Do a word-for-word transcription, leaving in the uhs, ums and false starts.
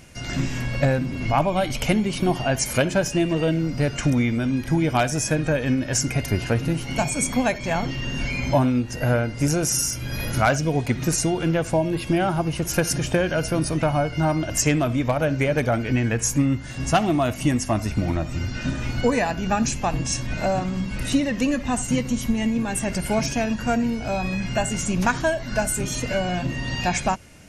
Ähm, Barbara, ich kenne dich noch als Franchise-Nehmerin der T U I, mit dem T U I Reisecenter in Essen-Kettwig, richtig? Das ist korrekt, ja. Und äh, dieses Reisebüro gibt es so in der Form nicht mehr, habe ich jetzt festgestellt, als wir uns unterhalten haben. Erzähl mal, wie war dein Werdegang in den letzten, sagen wir mal, vierundzwanzig Monaten? Oh ja, die waren spannend. Ähm, viele Dinge passiert, die ich mir niemals hätte vorstellen können, ähm, dass ich sie mache, dass ich äh, da Spaß